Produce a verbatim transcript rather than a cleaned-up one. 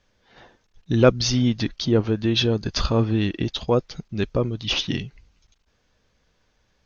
L'abside, qui avait déjà des travées étroites, n'est pas modifiée.